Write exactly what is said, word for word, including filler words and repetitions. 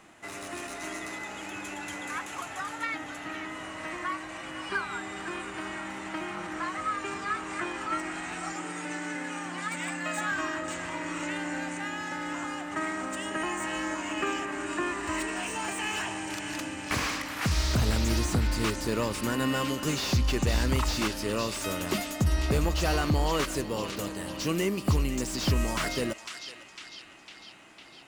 اعتراض منم همون قشری که به همه چی اعتراض دارم. به ما کلمه ها اعتبار دادن چون نمی کنیم مثل شما اختلاف